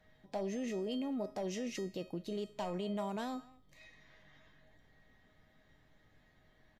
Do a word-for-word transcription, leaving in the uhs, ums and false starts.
tàu rú rúi nó một tàu rú rú chạy của chỉ li tàu li nó nó